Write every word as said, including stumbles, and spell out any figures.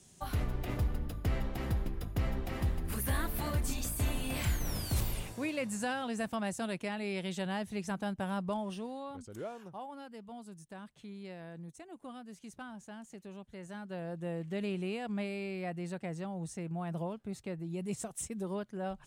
Oui, il est dix heures, les informations locales et régionales. Félix-Antoine Parent, bonjour. Ben, salut Anne. Oh, on a des bons auditeurs qui euh, nous tiennent au courant de ce qui se passe. Hein? C'est toujours plaisant de, de, de les lire, mais à des occasions où c'est moins drôle, puisqu'il y a des sorties de route là